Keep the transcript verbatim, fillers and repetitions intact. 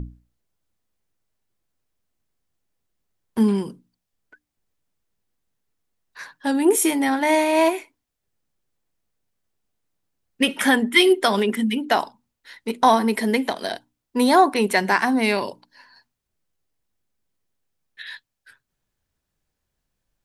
嗯，很明显了嘞，你肯定懂，你肯定懂，你哦，你肯定懂的。你要我跟你讲答案没有？